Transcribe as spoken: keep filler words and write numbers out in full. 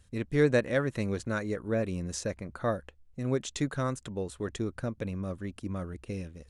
It appeared that everything was not yet ready in the second cart, in which two constables were to accompany Mavriky Mavrikyevich.